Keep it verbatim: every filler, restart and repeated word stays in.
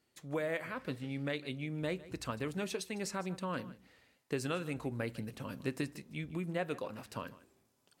where it happens, and you make and you make the time. There is no such thing as having time. There's another thing called making the time. You, we've never got enough time.